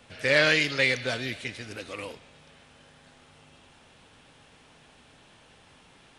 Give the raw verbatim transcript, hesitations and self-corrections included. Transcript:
தேவையில்லை என்று அறிவிக்கை செய்திருக்கிறோம்.